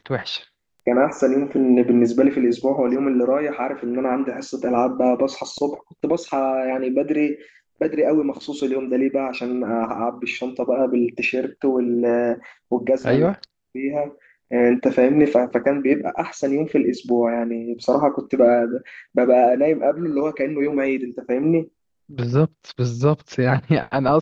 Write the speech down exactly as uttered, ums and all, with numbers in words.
وحش. كان احسن يوم في بالنسبه لي في الاسبوع هو اليوم اللي رايح عارف ان انا عندي حصه العاب بقى. بصحى الصبح، كنت بصحى يعني بدري بدري قوي مخصوص اليوم ده. ليه بقى؟ عشان اعبي الشنطه بقى بالتيشيرت وال والجزمه اللي ايوه. فيها. انت فاهمني؟ ف- فكان بيبقى احسن يوم في الاسبوع يعني. بصراحه كنت بقى ببقى نايم قبله اللي هو كانه يوم عيد. انت فاهمني؟ بالظبط بالظبط يعني انا